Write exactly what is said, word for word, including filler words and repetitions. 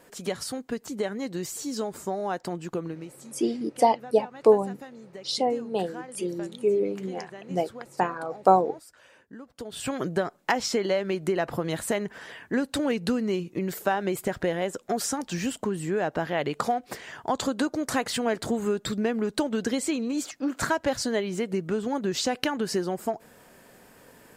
Petit garçon, petit dernier de six enfants, attendu comme le Messie. 自責日半，雖未至於壓力爆煲。L'obtention d'un H L M et dès la première scène, le ton est donné. Une femme, Esther Perez, enceinte jusqu'aux yeux, apparaît à l'écran. Entre deux contractions, elle trouve tout de même le temps de dresser une liste ultra personnalisée des besoins de chacun de ses enfants.